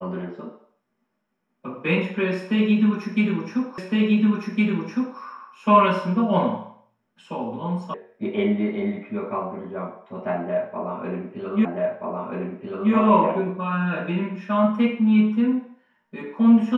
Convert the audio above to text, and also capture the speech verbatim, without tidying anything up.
kaldırıyorsun? Bench press'te yedi buçuk yedi buçuk. Press'te yedi buçuk yedi buçuk. Sonrasında on on. Solda on sağ. Bir elli elli kilo kaldıracağım totalde falan öyle bir planım var falan öyle bir planım var mı Yok ileride? yok hayır, hayır. Benim şu an tek niyetim e, kondisyon